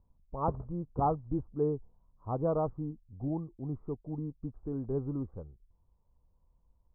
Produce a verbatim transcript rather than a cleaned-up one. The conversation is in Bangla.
পাঁচ ডি কার্ভ ডিসপ্লে, হাজার আশি গুণ উনিশশো কুড়ি পিক্সেল রেজলিউশন।